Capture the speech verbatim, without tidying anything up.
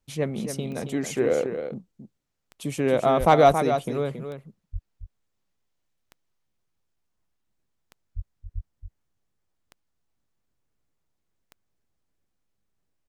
这些明星呢，就是就是呃发表自己评论。